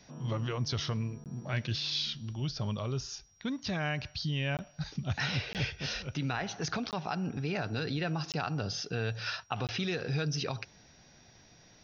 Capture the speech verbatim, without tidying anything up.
weil wir uns ja schon eigentlich begrüßt haben und alles. Guten Tag, Pierre. Die meisten, es kommt drauf an, wer, ne? Jeder macht es ja anders. Äh, aber viele hören sich auch